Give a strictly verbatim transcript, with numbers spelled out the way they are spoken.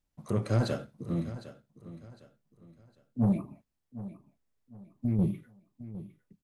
그렇게 하자. 그렇게 하자. 그렇게 하자. 그렇게 하자. 음, 음, 음, 음.